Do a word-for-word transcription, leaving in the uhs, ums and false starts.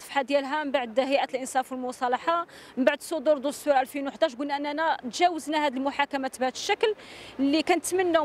التفحه ديالها من بعد هيئه الانصاف والمصالحه، من بعد صدور دستور ألفين وحداش قلنا اننا تجاوزنا هذه المحاكمات بهذا الشكل اللي كنتمنوا